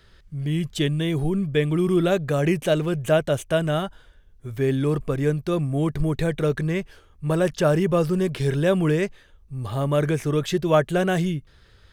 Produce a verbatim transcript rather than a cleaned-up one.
मी चेन्नईहून बेंगळुरूला गाडी चालवत जात असताना वेल्लोरपर्यंत मोठमोठ्या ट्रकने मला चारी बाजूने घेरल्यामुळे महामार्ग सुरक्षित वाटला नाही.